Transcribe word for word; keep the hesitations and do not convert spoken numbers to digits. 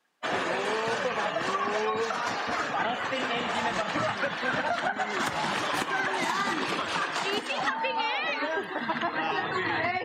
Parang sting engine na ba? Easy sa tingin!